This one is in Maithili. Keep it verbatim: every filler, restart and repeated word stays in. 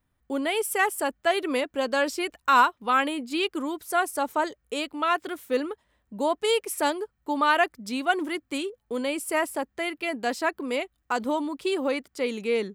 उन्नैस सए सत्तरि मे प्रदर्शित आ वाणिज्यिक रूपसँ सफल एकमात्र फिल्म गोपीक सङ्ग कुमारक जीवन वृत्ति उन्नैस सए सत्तरि के दशकमे अधोमुखी होइत चलि गेल।